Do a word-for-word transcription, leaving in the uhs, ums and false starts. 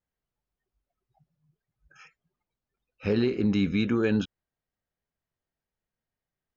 Helle Individuen